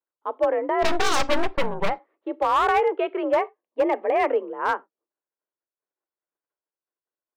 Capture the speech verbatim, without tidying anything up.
அப்போ ரெண்டாயிரம் தான் ஆகும்னு சொன்னீங்க, இப்போ ஆறாயிரம் கேக்குறீங்க. என்ன விளையாடுறீங்களா?